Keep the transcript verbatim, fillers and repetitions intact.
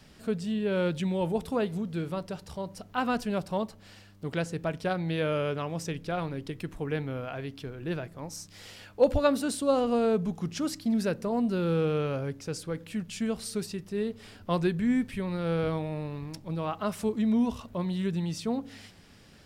Mercredi euh, du mois, on vous retrouve avec vous de vingt heures trente à vingt et une heures trente. Donc là, c'est pas le cas, mais euh, normalement, c'est le cas. On a eu quelques problèmes euh, avec euh, les vacances. Au programme ce soir, euh, beaucoup de choses qui nous attendent, euh, que ce soit culture, société en début, puis on, euh, on, on aura info, humour en milieu d'émission.